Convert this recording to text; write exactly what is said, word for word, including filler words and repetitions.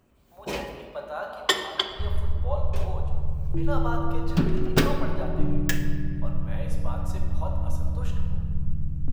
मुझे नहीं पता कि भारतीय फुटबॉल कोच बिना बात के झगड़े क्यों पड़ जाते हैं और मैं इस बात से बहुत असंतुष्ट हूँ।